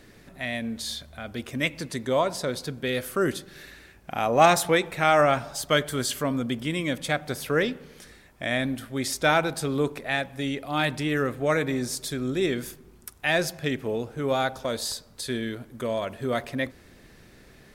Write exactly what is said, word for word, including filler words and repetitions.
and uh, be connected to God so as to bear fruit. Uh, last week, Kara spoke to us from the beginning of chapter three, and we started to look at the idea of what it is to live as people who are close to God, who are connected.